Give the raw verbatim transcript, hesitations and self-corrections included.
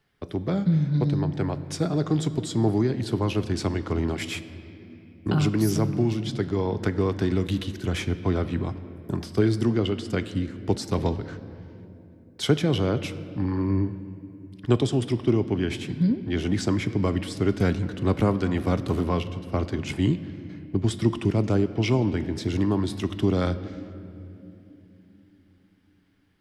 B, mhm. potem mam temat C, a na końcu podsumowuję i co ważne w tej samej kolejności. No, żeby nie zaburzyć tego, tego, tej logiki, która się pojawiła. No, to, to jest druga rzecz z takich podstawowych. Trzecia rzecz, no to są struktury opowieści. Mhm. Jeżeli chcemy się pobawić w storytelling, to naprawdę nie warto wyważać otwartych drzwi, no bo struktura daje porządek, więc jeżeli mamy strukturę